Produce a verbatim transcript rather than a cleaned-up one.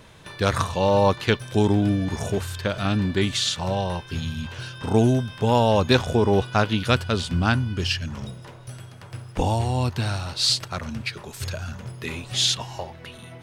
در خاک غرور خفته اند ای ساقی، رو باده خور و حقیقت از من بشنو. باد است هر آنچه گفته اند ای ساقی.